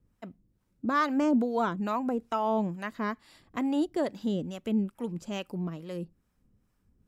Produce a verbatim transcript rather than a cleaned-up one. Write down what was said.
บ้านแม่บัวน้องใบตองนะคะอันนี้เกิดเหตุเนี่ยเป็นกลุ่มแชร์กลุ่มใหม่เลย